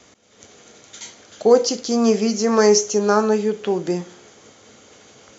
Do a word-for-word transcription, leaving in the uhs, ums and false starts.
котики невидимая стена на ютубе